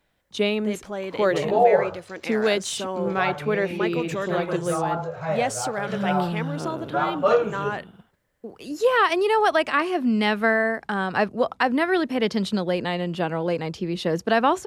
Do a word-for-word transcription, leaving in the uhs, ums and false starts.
James they played Corden, in two very different eras. To which so, my Twitter feed Michael Jordan collectively went, yes, surrounded by cameras all the time, but not... Yeah, and you know what? Like, I have never, um, I've well, I've never really paid attention to late night in general, late night T V shows. But I've also